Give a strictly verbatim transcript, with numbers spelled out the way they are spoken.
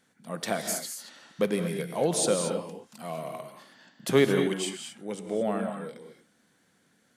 or text. But then you get also uh, Twitter, which was born